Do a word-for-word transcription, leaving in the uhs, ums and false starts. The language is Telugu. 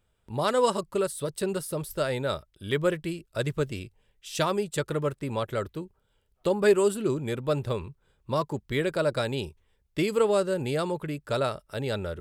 మానవ హక్కుల స్వచ్ఛంద సంస్థ అయిన లిబర్టీ అధిపతి షామీ చక్రబర్తి మాట్లాడుతూ, తొంభై రోజులు నిర్బంధం మాకు పీడకల కానీ తీవ్రవాద నియామకుడి కల అని అన్నారు.